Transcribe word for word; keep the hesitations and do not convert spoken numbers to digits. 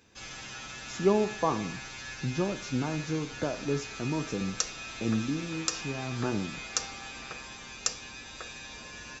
Xiao Fang, George Nigel Douglas Hamilton, and Lee Chiaw Meng.